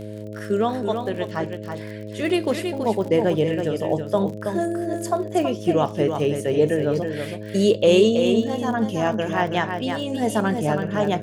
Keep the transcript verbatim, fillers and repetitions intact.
그런, 그런 것들을 다, 다 줄이고 싶은 거고, 내가 예를 들어서 어떤 큰 선택의 기로 앞에 돼 있어. 예를 들어서 이 A 회사랑 계약을 하냐, B 회사랑 계약을 하냐,